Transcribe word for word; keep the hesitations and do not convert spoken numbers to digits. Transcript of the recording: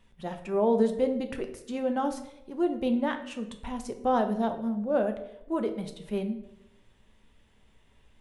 But after all there's been betwixt you and us, it wouldn't be natural to pass it by without one word, would it, Mister Finn?"